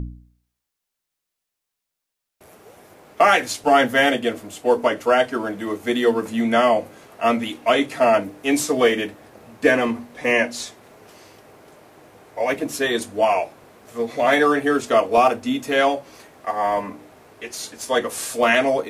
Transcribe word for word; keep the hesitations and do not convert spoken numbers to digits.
Hi, this is Brian Vanagan from Sport Bike Tracker. We're going to do a video review now on the Icon insulated denim pants. All I can say is wow. The liner in here has got a lot of detail. Um, it's, it's like a flannel.